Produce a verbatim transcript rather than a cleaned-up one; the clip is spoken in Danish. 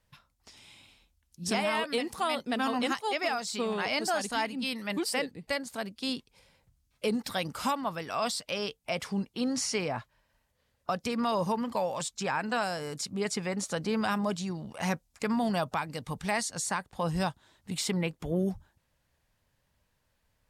Så ja, man har jo ændret, men, man men, har ændret har, det vil jeg også sige, hun har ændret strategien, men den, den strategiændring kommer vel også af, at hun indser, og det må Hummelgaard og de andre mere til venstre, det må de jo have, dem må hun have banket på plads og sagt, prøv at høre, vi kan simpelthen ikke bruge